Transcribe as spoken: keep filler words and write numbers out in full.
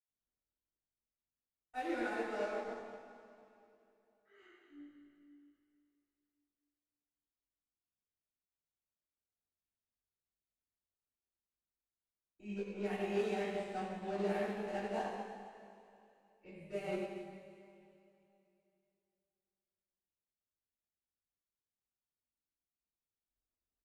ايوه انا عايز اعرف. إيه- يعني ايه يعني بالظبط؟ هو اللي عارف الكلام ده؟ ازاي؟